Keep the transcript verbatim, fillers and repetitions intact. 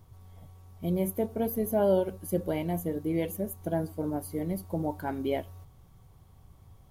En este procesador se pueden hacer diversas transformaciones como cambiar